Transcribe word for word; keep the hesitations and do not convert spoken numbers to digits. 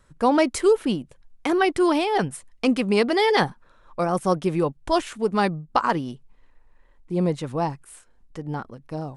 go my two feet and my two hands and give me a banana, or else I'll give you a push with my body." The image of wax did not let go.